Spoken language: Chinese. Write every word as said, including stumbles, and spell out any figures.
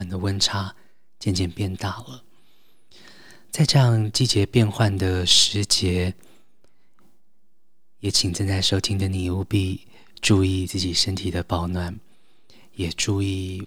们的温差渐渐变大了。在这样季节变换的时节，也请正在收听的你务必注意自己身体的保暖，也注意